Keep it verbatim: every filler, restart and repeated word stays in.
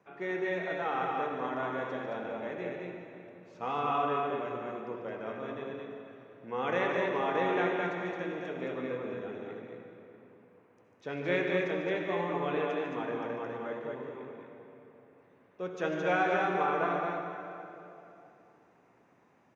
ਕੇ ਦੇ ਆਧਾਰ ਤੇ ਮਾੜਾ ਜਾਂ ਚੰਗਾ ਨਾ ਕਹਿ ਦੇ। ਸਾਰੇ ਵਾਹਿਗੁਰੂ ਤੋਂ ਪੈਦਾ ਹੋਏ ਨੇ, ਮਾੜੇ ਤੋਂ ਮਾੜੇ ਇਲਾਕੇ 'ਚ ਵੀ ਤੈਨੂੰ ਚੰਗੇ ਬੰਦੇ ਮਿਲ ਜਾਣਗੇ, ਚੰਗੇ ਤੋਂ ਚੰਗੇ ਕਹਾਉਣ ਵਾਲੇ ਵਾਲੇ ਮਾੜੇ ਮਾੜੇ ਮਾੜੇ ਬੈਠੇ ਹੋਣਗੇ। ਤੋ ਚੰਗਾ ਜਾਂ ਮਾੜਾ